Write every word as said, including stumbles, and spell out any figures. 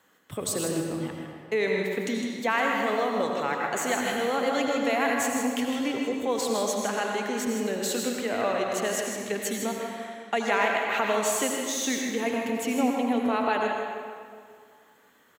Prøv selv at lytte med her. Øhm, fordi jeg hader madpakker. Altså jeg hader, jeg ved ikke noget værre end sådan en kedelig rugbrødsmad, som der har ligget i sådan en uh, sølvpapir og et taske i flere timer. Og jeg har været sindssyg. Vi har ikke en kantineordning herude på arbejdet.